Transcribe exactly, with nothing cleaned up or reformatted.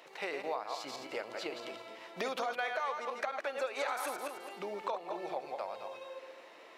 替我心中正义，流传来到民间，变作野史，愈讲愈荒诞。